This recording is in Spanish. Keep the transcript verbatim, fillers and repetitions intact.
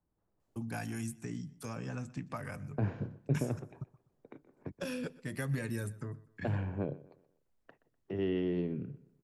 un gallo, ¿viste? Y todavía la estoy pagando. ¿Qué cambiarías tú? Eh,